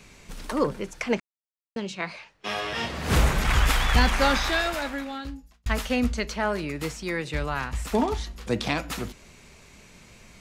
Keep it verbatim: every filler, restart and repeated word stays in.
Oh, it's kind of unsure. That's our show, everyone. I came to tell you this year is your last. What? They can't.